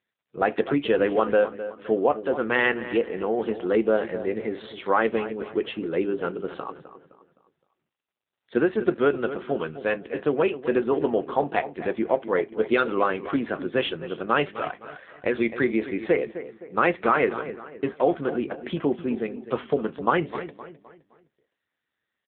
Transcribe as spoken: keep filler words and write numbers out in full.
Like the preacher, they wonder, for what does a man get in all his labor and in his striving with which he labors under the sun? So this is the burden of performance, and it's a weight that is all the more compacted if you operate with the underlying presupposition of a nice guy. As we previously said, nice guyism is ultimately a people-pleasing performance mindset.